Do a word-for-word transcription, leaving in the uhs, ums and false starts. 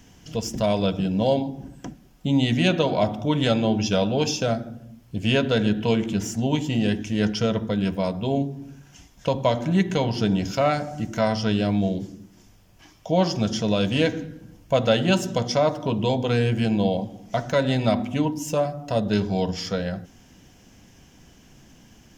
што стала віном, і не ведаў, адкуль яно ўзялося, ведалі толькі слугі, якія чэрпалі ваду, то паклікаў жаніха і кажа яму: «Кожны чалавек падае спачатку добрае віно, а калі нап'юцца, тады горшае».